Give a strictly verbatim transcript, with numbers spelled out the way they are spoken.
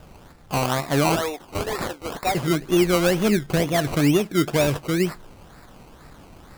Uh, along with egoism, take up some written questions.